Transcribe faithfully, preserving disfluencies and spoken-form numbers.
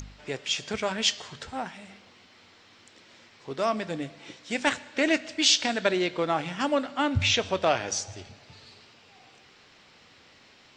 بیاد پیش تو راهش کوتاهه. خدا میدونه یه وقت دلت میشکنه برای یه گناهی، همون آن پیش خدا هستی.